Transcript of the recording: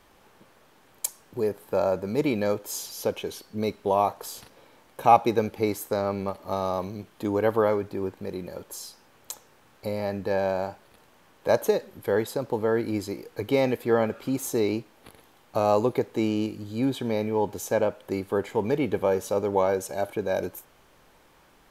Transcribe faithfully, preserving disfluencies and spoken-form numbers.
with uh, the MIDI notes, such as make blocks, copy them, paste them, um, do whatever I would do with MIDI notes. And uh, that's it. Very simple, very easy. Again, if you're on a P C, uh, look at the user manual to set up the virtual MIDI device. Otherwise, after that, it's